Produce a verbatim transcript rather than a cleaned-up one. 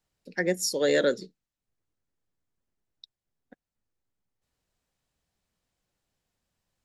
الحاجات الصغيرة دي.